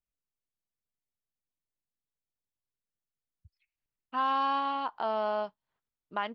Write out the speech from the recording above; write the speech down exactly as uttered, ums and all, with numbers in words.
它呃蛮